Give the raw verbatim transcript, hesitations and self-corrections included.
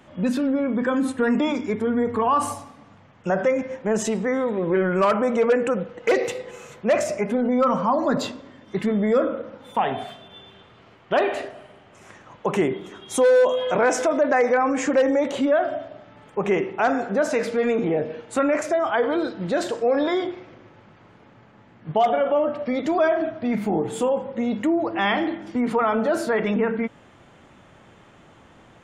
this will be becomes twenty, it will be cross, nothing, means C P U will not be given to it. Next, it will be your how much? It will be your five, right? Okay, so rest of the diagram should I make here? Okay, I am just explaining here. So next time I will just only bother about P two and P four. So P two and P four, I am just writing here P